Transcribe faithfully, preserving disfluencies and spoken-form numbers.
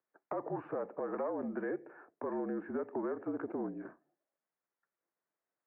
Ha cursat el grau en Dret per la Universitat Oberta de Catalunya.